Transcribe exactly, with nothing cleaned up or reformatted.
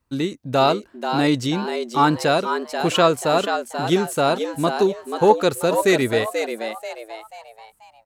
ಲಿ ದಾಲ್, ನೈಜೀನ್, ಆಂಚಾರ್, ಖುಶಾಲ್ sir, Gill sir ಮತ್ತು ಹೋಕರ್ಸರ್ ಸೇರಿವೆ.